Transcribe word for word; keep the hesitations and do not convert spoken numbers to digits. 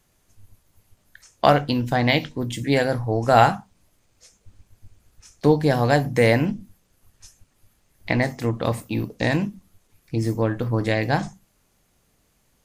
और इनफाइनाइट कुछ भी अगर होगा तो क्या होगा, then nth root of you N is equal to हो जाएगा